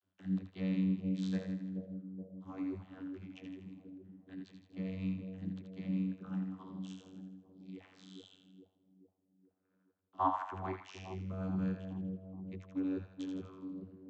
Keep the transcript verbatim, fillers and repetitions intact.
And again he said, "Are you happy, Jenny?" And again and again I answered, "Yes." After which he murmured, "It will atone